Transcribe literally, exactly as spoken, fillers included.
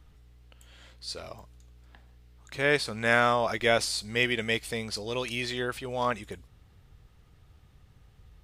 So, okay, so now I guess maybe to make things a little easier if you want, you could